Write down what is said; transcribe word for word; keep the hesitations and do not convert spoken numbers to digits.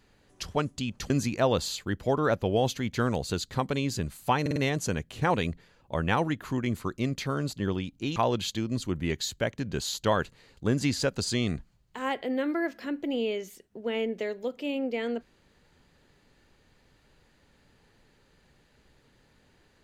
twenty twenty. Lindsay Ellis, reporter at the Wall Street Journal, says companies in finance and accounting are now recruiting for interns. Nearly eight college students would be expected to start. Lindsay, set the scene. At a number of companies, when they're looking down the